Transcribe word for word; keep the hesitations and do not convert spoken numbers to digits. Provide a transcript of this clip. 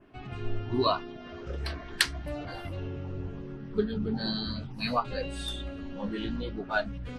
Dua. Bener-bener mewah guys. Mobil ini bukan